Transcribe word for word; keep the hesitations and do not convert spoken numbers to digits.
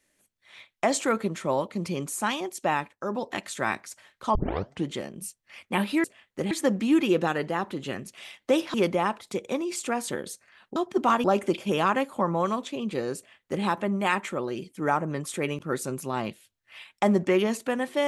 Estro Control contains science-backed herbal extracts called adaptogens. Now, here's the, here's the beauty about adaptogens. They adapt to any stressors, help the body like the chaotic hormonal changes that happen naturally throughout a menstruating person's life. And the biggest benefit